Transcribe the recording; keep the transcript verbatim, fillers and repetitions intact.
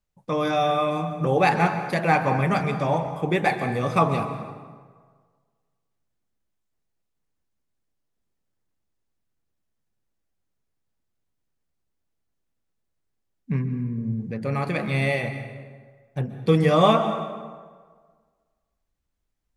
Tôi ờ, đố bạn đó, chắc là có mấy loại nguyên tố, không biết bạn còn nhớ không nhỉ? Ừm, để tôi nói cho bạn nghe. Hình- tôi nhớ